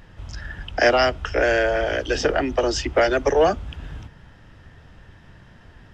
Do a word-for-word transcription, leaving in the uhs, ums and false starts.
عراق لسر أم برنسيبانة بروا